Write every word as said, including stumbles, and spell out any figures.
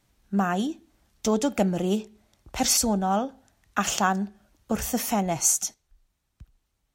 Mai, dod o Gymru, personol, allan, wrth y ffenest.